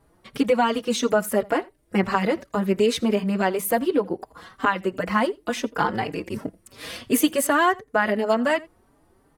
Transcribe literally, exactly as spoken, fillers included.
कि दिवाली के शुभ अवसर पर मैं भारत और विदेश में रहने वाले सभी लोगों को हार्दिक बधाई और शुभकामनाएं देती हूँ। इसी के साथ बारह नवंबर